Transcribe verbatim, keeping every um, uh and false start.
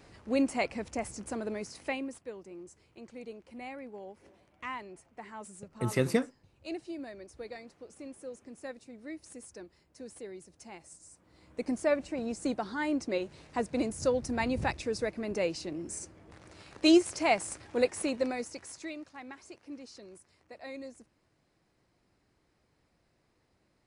Wintec have tested some of the most famous buildings, including Canary Wharf and the Houses of Parliament. ¿En ciencia? In a few moments, we're going to put CINSIL's conservatory roof system to a series of tests. The conservatory you see behind me has been installed to manufacturers' recommendations. These tests will exceed the most extreme climatic conditions that owners